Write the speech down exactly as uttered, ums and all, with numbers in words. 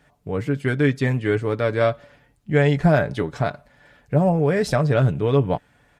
我是绝对坚决说大家愿意看就看。然后我也想起来很多的网